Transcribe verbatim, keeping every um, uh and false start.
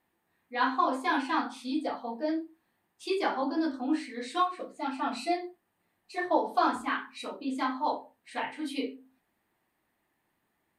然后向上提脚后跟，提脚后跟的同时双手向上伸，之后放下，手臂向后甩出去。